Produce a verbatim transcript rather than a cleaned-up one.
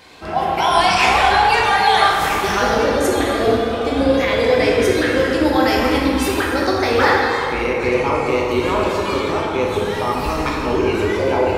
Ôi, anh ơi, nha mọi người. Trời ơi, tôi có sức mạnh luôn. Cái mua hàng đi qua đây có sức mạnh luôn. Cái mua qua đây có nhanh sức mạnh nó tốt tiền á. Kìa, kìa, đâu kìa, chị nói là sức lực hết kìa, sức toàn thân, mũi gì sức đầu.